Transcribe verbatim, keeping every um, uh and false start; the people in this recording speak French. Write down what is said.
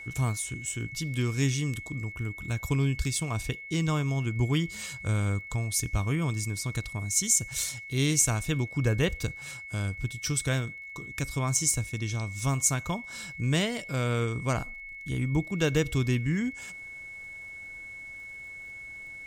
enfin ce, ce type de régime, donc le, la chrononutrition a fait énormément de bruit euh, quand c'est paru en dix-neuf cent quatre-vingt-six et ça a fait beaucoup d'adeptes. Euh, petite chose quand même, quatre-vingt-six ça fait déjà vingt-cinq ans, mais euh, voilà, il y a eu beaucoup d'adeptes au début.